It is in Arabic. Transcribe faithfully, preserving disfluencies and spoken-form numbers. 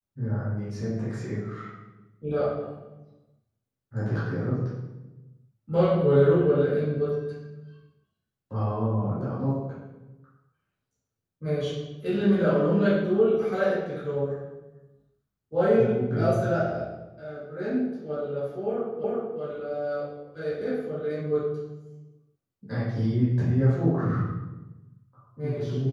يعني syntax error. لا. هات اختيارات. بج ولا لوب ولا انبوت؟ اه لا بق. ماشي، ايه اللي من اللي اقولهم لك دول حلقة تكرار؟ وايل، قول كده. قصدي لا، برنت ولا فور اور ولا اف ولا انبوت؟ اكيد هي فور. ماشي.